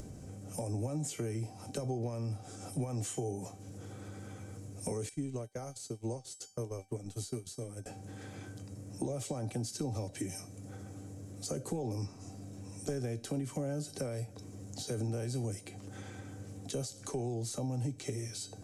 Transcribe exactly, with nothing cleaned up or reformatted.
on one three one one one four. Or if you, like us, have lost a loved one to suicide, Lifeline can still help you. So call them. They're there twenty-four hours a day, seven days a week. Just call someone who cares.